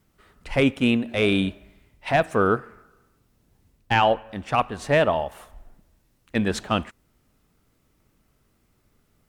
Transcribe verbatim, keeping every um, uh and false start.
taking a heifer out and chopped its head off in this country.